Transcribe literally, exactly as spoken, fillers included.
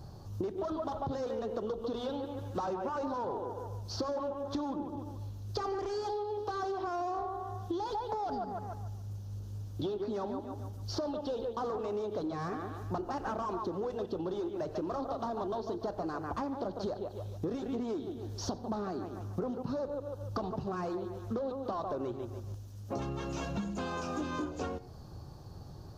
นิพนธ์บับเพลงในตำนกเรียงได้ไว้โหส้มจูนจำเรียงไปโหเล็กบนยืนขยมส้มเจยอารมณ์ในเนียงกัญญาบรรแปดอารมณ์จมวยนั่งจมเรียงแต่จมร้องต่อได้มันโนสัญจตนาแอมตระเจียรีรีสบายร่มเพิบกำไพลโดยต่อตัวนี้